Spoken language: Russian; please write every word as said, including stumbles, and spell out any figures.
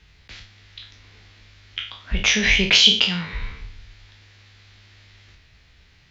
хочу фиксики